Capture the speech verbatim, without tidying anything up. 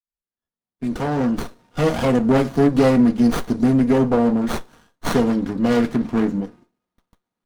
In Collins, Hunt had a breakthrough game against the Bendigo Bombers, showing dramatic improvement.